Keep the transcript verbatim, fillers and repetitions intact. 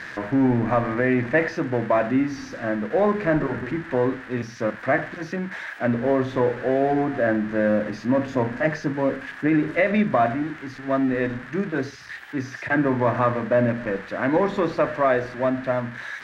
who have very flexible bodies, and all kind of people is uh, practicing, and also old and uh, is not so flexible. Really, everybody is when they do this is kind of uh, have a benefit. I'm also surprised one time